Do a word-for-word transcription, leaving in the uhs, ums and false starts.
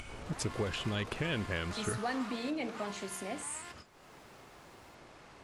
That's a question I can't answer. Is one being and consciousness?